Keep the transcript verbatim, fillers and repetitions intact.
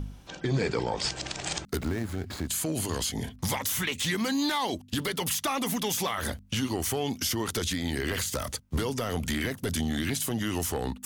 in Nederland. Het leven zit vol verrassingen. Wat flik je me nou? Je bent op staande voet ontslagen. Eurofoon zorgt dat je in je recht staat. Bel daarom direct met een jurist van Eurofoon